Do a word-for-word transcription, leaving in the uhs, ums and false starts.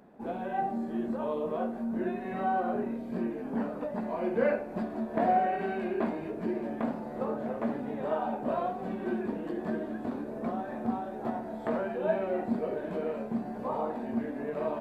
Sensiz ağlar dünya içinde. Haydi! Hey! Koca dünyadan yürüdün. Söyle söyle. Baki dünya.